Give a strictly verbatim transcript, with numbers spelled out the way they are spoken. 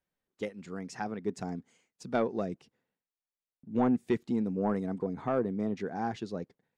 getting drinks, having a good time. It's about like one fifty in the morning, and I'm going hard, and manager Ash is like,